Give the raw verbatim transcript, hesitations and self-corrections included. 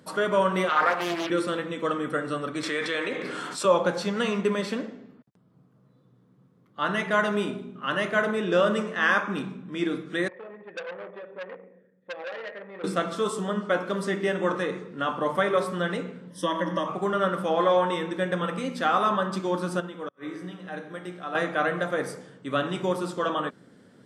Subscribe అవ్వండి, అలాగే ఈ వీడియోస్ అన్నిటిని కూడా మీ ఫ్రెండ్స్ అందరికీ షేర్ చేయండి. సో ఒక చిన్న ఇంటిమేషన్, అన్అకాడమీ అన్అకాడమీ లెర్నింగ్ యాప్ని మీరు ప్లే స్టోర్ నుంచి డౌన్లోడ్ చేసుకోండి. సో అలాగే అక్కడ మీరు సర్చ్లో సుమన్ పెద్కంశెట్టి అని కొడితే నా ప్రొఫైల్ వస్తుందండి. సో అక్కడ తప్పకుండా నన్ను ఫాలో అవ్వండి, ఎందుకంటే మనకి చాలా మంచి కోర్సెస్ అన్ని కూడా రీజనింగ్, అరిథమెటిక్, అలాగే కరెంట్ అఫైర్స్ ఇవన్నీ కోర్సెస్ కూడా మనకి